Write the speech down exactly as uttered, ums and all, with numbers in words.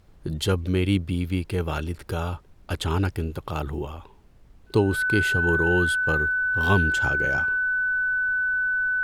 جب میری بیوی کے والد کا اچانک انتقال ہوا تو اس کے شب و روز پر غم چھا گیا۔